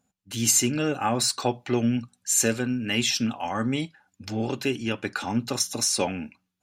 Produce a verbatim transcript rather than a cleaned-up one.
Die Singleauskopplung "Seven Nation Army" wurde ihr bekanntester Song.